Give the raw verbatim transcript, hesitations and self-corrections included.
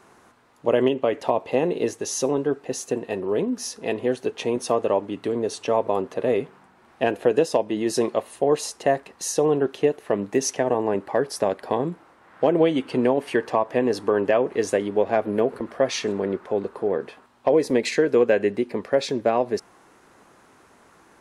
What I mean by top hand is the cylinder, piston, and rings, and here's the chainsaw that I'll be doing this job on today. And for this I'll be using a Force-Tec cylinder kit from discount online parts dot com. One way you can know if your top end is burned out is that you will have no compression when you pull the cord. Always make sure though that the decompression valve is